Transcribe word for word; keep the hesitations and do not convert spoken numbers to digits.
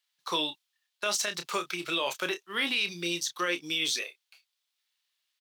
cool does tend to put people off, but it really means great music.